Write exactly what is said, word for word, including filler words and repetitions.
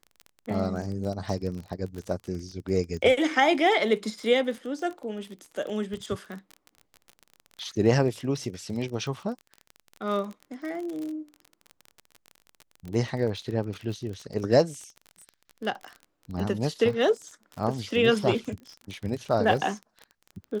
اه انا عايز انا حاجة من الحاجات بتاعت الزجاجة دي. ايه الحاجة اللي بتشتريها بفلوسك ومش بتست... ومش بتشوفها؟ اشتريها بفلوسي بس مش بشوفها. اه يعني. دي حاجة بشتريها بفلوسي بس الغاز. لا. ما انت بتشتري بندفع. غاز؟ اه انت مش بتشتري غاز بندفع ليه؟ ف... مش بندفع لا. غاز. لا.